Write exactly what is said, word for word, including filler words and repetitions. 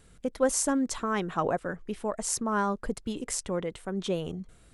It was some time, however, before a smile could be extorted from Jane.